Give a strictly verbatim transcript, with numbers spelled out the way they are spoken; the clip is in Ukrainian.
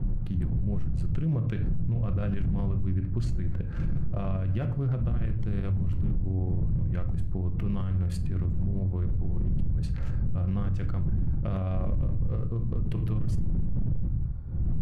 які його можуть затримати, ну а далі ж мали би відпустити. А як ви гадаєте, можливо, ну, якось по тональності розмови, по якимось натякам, тобто